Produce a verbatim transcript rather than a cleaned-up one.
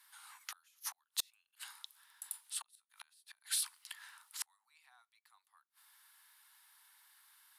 verse fourteen. So let's look at this text. For we have become part.